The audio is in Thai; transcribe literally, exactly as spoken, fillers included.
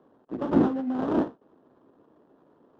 ก็กำลังลงมา